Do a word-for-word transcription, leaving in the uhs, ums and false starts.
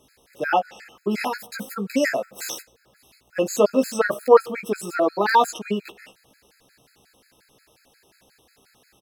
that we have to forgive. And so this is our fourth week. This is our last week